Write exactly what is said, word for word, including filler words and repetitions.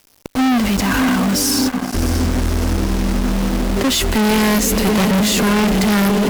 und wieder aus. Du spürst, wie deine Schultern